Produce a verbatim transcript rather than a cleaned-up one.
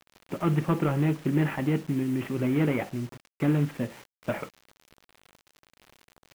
تقضي فترة هناك في المنحة ديت مش قليلة، يعني انت بتتكلم في